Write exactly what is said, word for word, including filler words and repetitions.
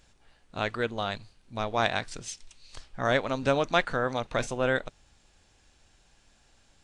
uh, grid line, my y-axis. Alright, when I'm done with my curve, I'm going to press the letter